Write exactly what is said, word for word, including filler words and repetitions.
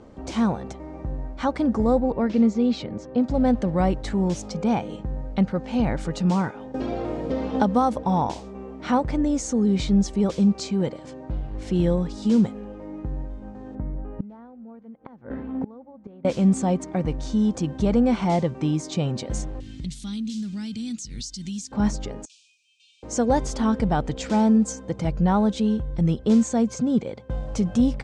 Talent. How can global organizations implement the right tools today and prepare for tomorrow? Above all, how can these solutions feel intuitive, feel human? Now more than ever, global data insights are the key to getting ahead of these changes and finding the right answers to these questions. So let's talk about the trends, the technology, and the insights needed to decode